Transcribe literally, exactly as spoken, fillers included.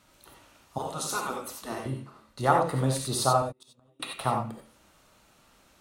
On the seventh day, the alchemists decided to make camp.